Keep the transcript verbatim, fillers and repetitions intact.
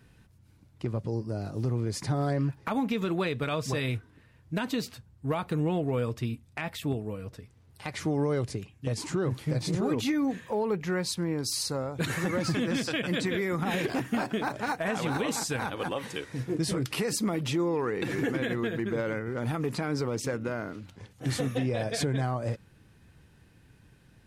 give up a, uh, a little of his time. I won't give it away, but I'll what? say not just rock and roll royalty, actual royalty. Actual royalty. That's true. That's true. Would you all address me as sir uh, for the rest of this interview? As you wish, sir. I would love to. This would kiss my jewelry. Maybe it would be better. And how many times have I said that? This would be uh, so now. Uh,